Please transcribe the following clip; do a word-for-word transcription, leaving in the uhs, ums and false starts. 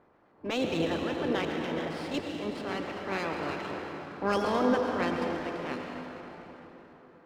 Maybe that liquid nitrogen has seeped inside the cryoblaster or along the threads of the cap.